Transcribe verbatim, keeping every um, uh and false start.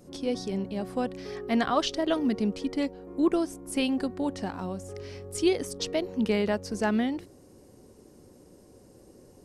Kirche in Erfurt eine Ausstellung mit dem Titel Udos zehn Gebote aus. Ziel ist, Spendengelder zu sammeln